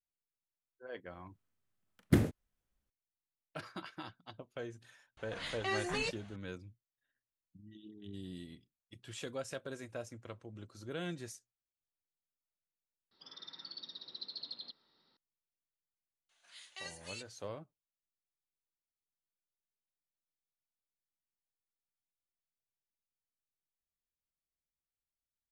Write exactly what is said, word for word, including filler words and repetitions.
Legal. Faz fa faz mais Exi sentido mesmo. E e tu chegou a se apresentar, assim, pra públicos grandes? Olha só.